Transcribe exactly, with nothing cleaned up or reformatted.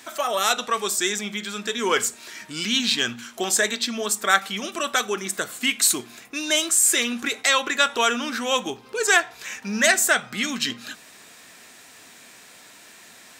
falado para vocês em vídeos anteriores. Legion consegue te mostrar que um protagonista fixo nem sempre é obrigatório num jogo. Pois é, nessa build